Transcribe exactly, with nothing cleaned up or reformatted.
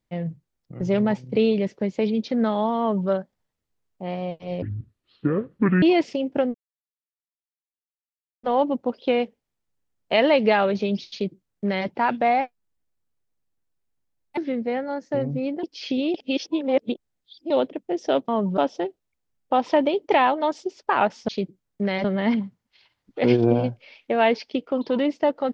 fazer umas Uhum. trilhas, conhecer gente nova, Sempre. e assim pro novo, porque é legal a gente, né, tá aberto a viver a nossa Sim. vida e e outra pessoa possa, possa adentrar o nosso espaço, né, né? Pois é. Eu acho que com tudo isso que está